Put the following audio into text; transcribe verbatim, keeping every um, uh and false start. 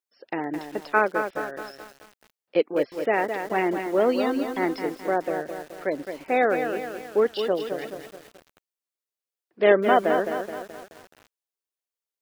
and photographers. It was set when William and his brother, Prince Harry, were children. Their mother,